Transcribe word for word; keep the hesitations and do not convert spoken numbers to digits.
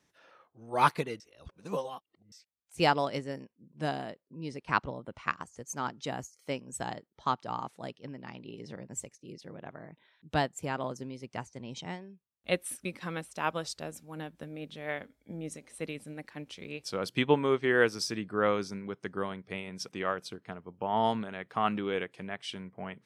rocketed. Seattle isn't the music capital of the past. It's not just things that popped off like in the nineties or in the sixties or whatever. But Seattle is a music destination. It's become established as one of the major music cities in the country. So as people move here, as the city grows, and with the growing pains, the arts are kind of a balm and a conduit, a connection point